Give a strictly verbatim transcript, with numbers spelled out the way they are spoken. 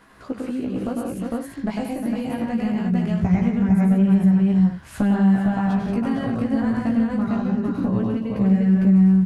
تدخل في الفصل بحس ان هي قاعده جنبي بتتعامل مع زمايلها زمايلها فعشان كده كده انا اتكلم مع حضرتك بقول لك